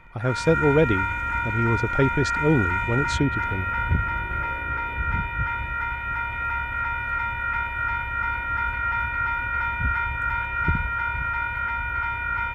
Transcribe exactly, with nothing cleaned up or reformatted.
I have said already that he was a papist only when it suited him.